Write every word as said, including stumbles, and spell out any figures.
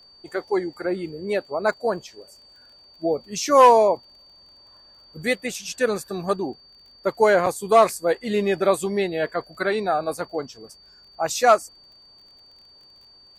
никакой Украины нету, она кончилась. Вот. Еще в две тысячи четырнадцатом году такое государство или недоразумение, как Украина, она закончилась. А сейчас